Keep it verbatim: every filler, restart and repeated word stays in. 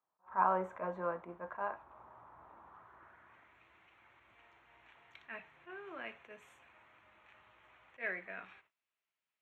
probably schedule a diva cut. I feel like this, there we go.